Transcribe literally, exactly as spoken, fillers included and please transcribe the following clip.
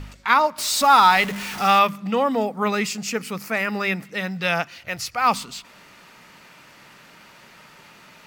outside of normal relationships with family and and, uh, and spouses.